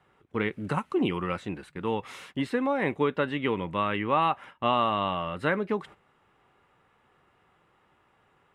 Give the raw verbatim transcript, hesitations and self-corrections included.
これ額によるらしいんですけど、せんまんえん超えた事業の場合はあ財務局